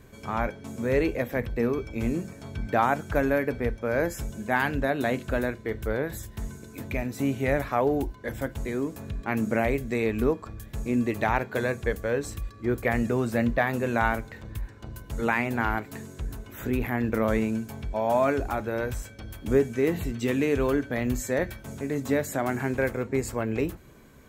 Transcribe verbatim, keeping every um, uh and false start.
are very effective in dark colored papers than the light colored papers. You can see here how effective and bright they look in the dark colored papers. You can do Zentangle art, line art, freehand drawing, all others with this Gelly Roll pen set. It is just seven hundred rupees only.